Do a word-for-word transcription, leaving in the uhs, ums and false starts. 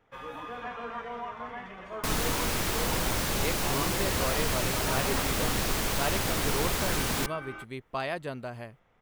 ਇਹ ਖੂਨ ਦੇ ਦੌਰੇ ਵਾਲੇ ਸਾਰੇ ਜੀਵਾਂ, ਸਾਰੇ ਕੰਟਰੋਲ ਦਾ ਜੀਵਾਂ ਵਿੱਚ ਵੀ ਪਾਇਆ ਜਾਂਦਾ ਹੈ।